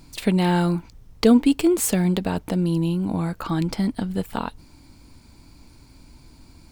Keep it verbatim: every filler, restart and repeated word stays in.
For now, don't be concerned about the meaning or content of the thought.